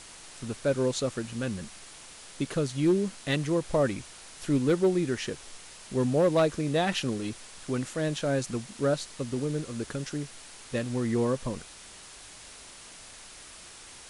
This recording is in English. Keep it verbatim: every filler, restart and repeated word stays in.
for the federal suffrage amendment, because you and your party, through liberal leadership, were more likely nationally to enfranchise the rest of the women of the country than were your opponents.